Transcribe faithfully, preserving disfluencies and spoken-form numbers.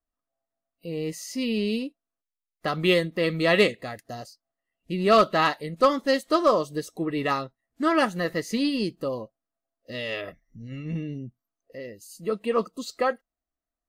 Eh, sí. También te enviaré cartas. Idiota, entonces todos descubrirán. No las necesito. Eh, mm, eh yo quiero tus cartas.